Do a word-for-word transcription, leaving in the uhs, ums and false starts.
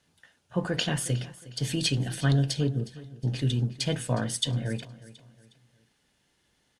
Poker Classic, defeating a final table including Ted Forrest and Eric.